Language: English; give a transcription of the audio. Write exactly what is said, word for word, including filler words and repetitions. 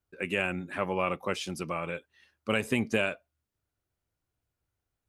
again, have a lot of questions about it. But I think that